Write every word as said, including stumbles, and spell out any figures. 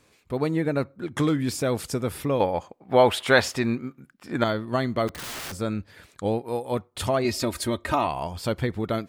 But when you're going to glue yourself to the floor whilst dressed in, you know, rainbow colours and or, or, or tie yourself to a car so people don't